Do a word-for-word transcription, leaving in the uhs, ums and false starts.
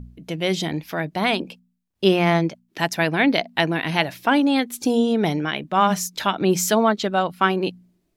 division for a bank. And that's where I learned it. I learned I had a finance team, and my boss taught me so much about finding